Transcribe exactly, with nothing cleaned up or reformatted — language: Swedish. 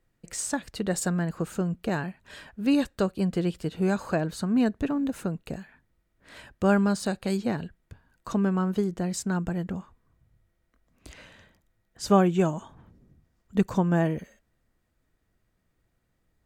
exakt hur dessa människor funkar, vet dock inte riktigt hur jag själv som medberoende funkar. Bör man söka hjälp? Kommer man vidare snabbare då? Svar ja. Du kommer